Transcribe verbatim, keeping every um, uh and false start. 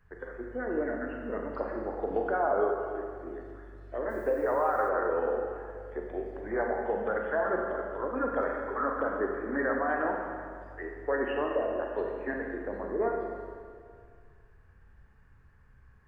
Y bueno, nosotros nunca fuimos convocados. Este, la verdad que estaría bárbaro que pudiéramos conversar, por lo menos para que conozcan de primera mano eh, cuáles son las, las posiciones que estamos llevando.